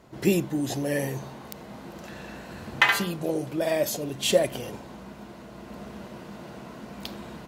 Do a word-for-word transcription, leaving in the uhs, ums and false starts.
Peoples, man. T-Bone Blast on the check-in.